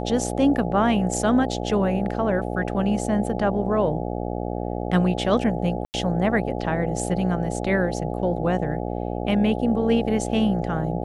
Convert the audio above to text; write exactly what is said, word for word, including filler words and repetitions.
Just think of buying so much joy and color for twenty cents a double roll. And we children think she'll never get tired of sitting on the stairs in cold weather and making believe it is haying time.